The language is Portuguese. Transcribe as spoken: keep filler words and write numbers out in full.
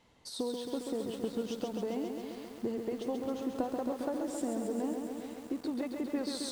Solte você, as pessoas estão bem, de repente vão para o hospital e acabam falecendo, né? E tu vê que tem pessoas